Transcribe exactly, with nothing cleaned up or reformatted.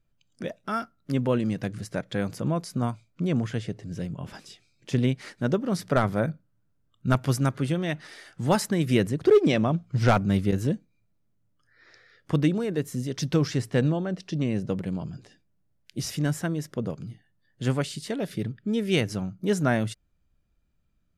Mówię, a nie boli mnie tak wystarczająco mocno, nie muszę się tym zajmować. Czyli na dobrą sprawę, na, na poziomie własnej wiedzy, której nie mam, żadnej wiedzy, podejmuję decyzję, czy to już jest ten moment, czy nie jest dobry moment. I z finansami jest podobnie, że właściciele firm nie wiedzą, nie znają się